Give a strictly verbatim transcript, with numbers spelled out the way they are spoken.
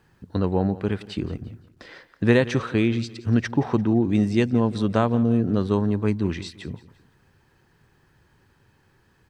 у новому перевтіленні. Звірячу хижість, гнучку ходу він з'єднував з удаваною назовні байдужістю.